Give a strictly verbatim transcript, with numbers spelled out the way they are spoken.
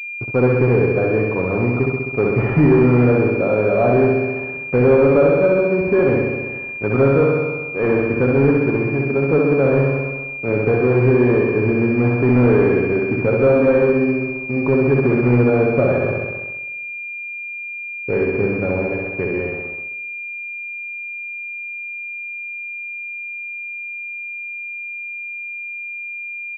Espero que me detalle económico, porque si yo no hubiera gustado de varios, pero me parece algo muy chévere. De pronto, eh, quizás mi experiencia, de pronto alguna vez, me tengo ese, ese mismo estilo de, de escuchar donde hay un concierto y uno una vez para allá. Puede ser una buena experiencia.